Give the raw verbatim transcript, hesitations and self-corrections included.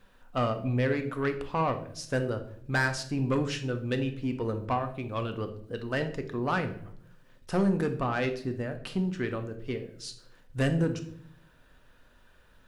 Uh, merry grape harvest, then the massed emotion of many people embarking on an Atlantic liner, telling goodbye to their kindred on the piers, then the